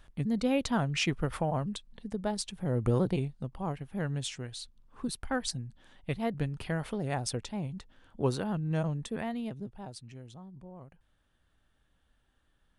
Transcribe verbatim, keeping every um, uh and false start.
In the daytime she performed, to the best of her ability, the part of her mistress, whose person, it had been carefully ascertained, was unknown to any of the passengers on board.